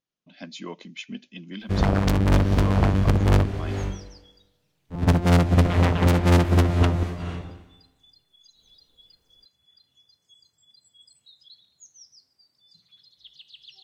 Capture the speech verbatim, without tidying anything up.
Hans-Joachim Schmidt in Wilhelmshaven and Florian Frankfurt am Main.